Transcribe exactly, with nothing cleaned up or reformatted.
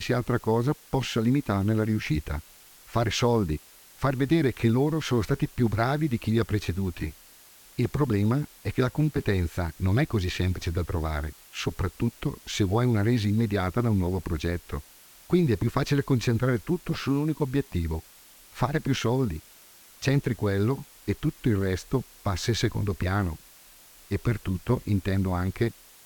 qualsiasi altra cosa possa limitarne la riuscita. Fare soldi, far vedere che loro sono stati più bravi di chi li ha preceduti. Il problema è che la competenza non è così semplice da trovare, soprattutto se vuoi una resa immediata da un nuovo progetto. Quindi è più facile concentrare tutto sull'unico obiettivo, fare più soldi. Centri quello e tutto il resto passa in secondo piano. E per tutto intendo anche